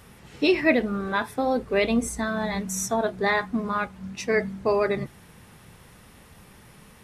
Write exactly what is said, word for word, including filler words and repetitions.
He heard a muffled grating sound and saw the black marked church board.